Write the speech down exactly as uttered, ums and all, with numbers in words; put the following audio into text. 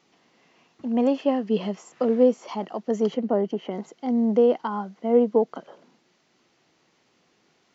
In Malaysia, we have always had opposition politicians, and they are very vocal.